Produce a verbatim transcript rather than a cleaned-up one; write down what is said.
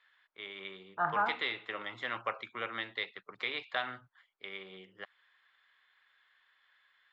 Eh, ¿por qué Ajá. te, te lo menciono particularmente este? Porque ahí están eh,